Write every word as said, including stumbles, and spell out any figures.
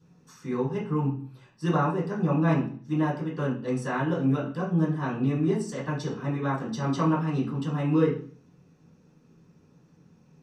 phiếu Headroom. Dự báo về các nhóm ngành, Vinacapital đánh giá lợi nhuận các ngân hàng niêm yết sẽ tăng trưởng hai mươi ba phần trăm trong năm hai nghìn không trăm hai mươi.